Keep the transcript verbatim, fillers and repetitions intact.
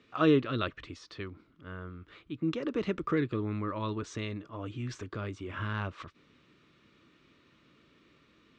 I I like Batista too. Um, you can get a bit hypocritical when we're always saying, "Oh, use the guys you have for